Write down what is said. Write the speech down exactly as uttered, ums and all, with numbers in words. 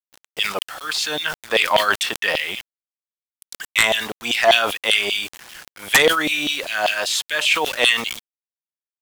in the person they are today. And we have a very uh, special and